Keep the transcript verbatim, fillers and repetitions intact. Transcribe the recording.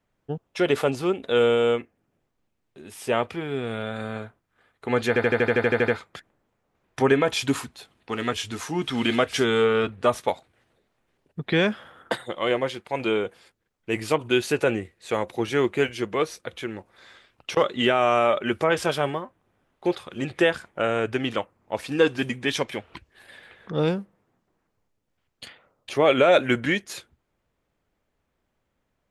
Hmm. Tu vois, les fanzones, euh, c'est un peu... euh, comment dire? Pour les matchs de foot. Pour les matchs de foot ou les matchs euh, d'un sport. Ok. Regarde, moi, je vais te prendre euh, l'exemple de cette année, sur un projet auquel je bosse actuellement. Tu vois, il y a le Paris Saint-Germain contre l'Inter euh, de Milan, en finale de Ligue des Champions. Ouais. Tu vois, là, le but,